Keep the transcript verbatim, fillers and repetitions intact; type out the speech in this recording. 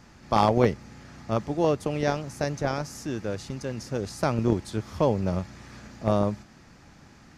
八位。呃，不过中央三加四的新政策上路之后呢，呃，